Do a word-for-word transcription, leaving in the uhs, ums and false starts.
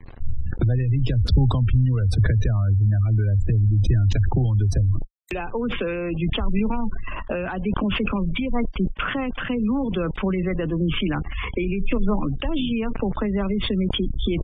Valérie Castro-Campigno, la secrétaire générale de la C F D T Interco en Deux-Sèvres. La hausse euh, du carburant euh, a des conséquences directes et très très lourdes pour les aides à domicile. Et il est urgent d'agir pour préserver ce métier qui est